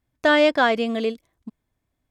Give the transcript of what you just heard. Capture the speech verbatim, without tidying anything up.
ത്തായ കാര്യങ്ങളിൽ